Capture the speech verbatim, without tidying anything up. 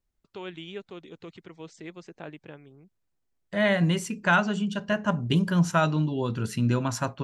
tô ali, eu tô, eu tô aqui pra você, você tá ali pra mim. É, nesse caso a gente até tá bem cansado um do outro, assim, deu uma